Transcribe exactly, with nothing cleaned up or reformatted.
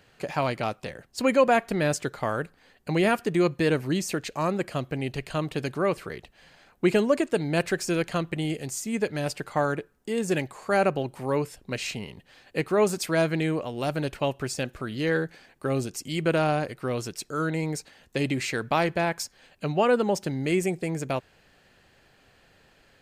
how I got there. So we go back to MasterCard, and we have to do a bit of research on the company to come to the growth rate. We can look at the metrics of the company and see that MasterCard is an incredible growth machine. It grows its revenue eleven to twelve percent per year, grows its EBITDA, it grows its earnings, they do share buybacks, and one of the most amazing things about